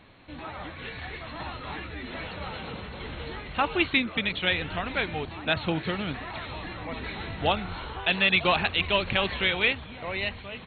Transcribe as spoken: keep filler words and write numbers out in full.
Have we seen Phoenix Wright in turnabout mode this whole tournament? One, and then he got hit, he got killed straight away. Oh yes.